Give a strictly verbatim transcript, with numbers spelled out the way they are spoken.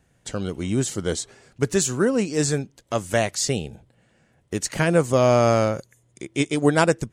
term that we use for this, but this really isn't a vaccine. It's kind of uh, it, it, we're not at the